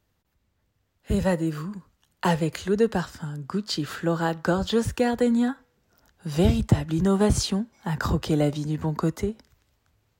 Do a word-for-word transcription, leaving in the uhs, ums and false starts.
Évadez-vous avec l'eau de parfum Gucci Flora Gorgeous Gardenia. Véritable innovation à croquer la vie du bon côté.